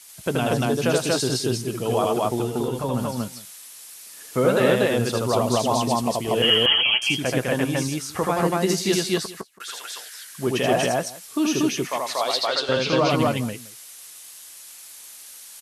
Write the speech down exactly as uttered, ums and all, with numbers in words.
But no, no, the justice is to go up political opponents. Further evidence of Ramaswamy's popularity, Sita Candies provided this year's results, which asked, who should Trump's vice presidential running mate?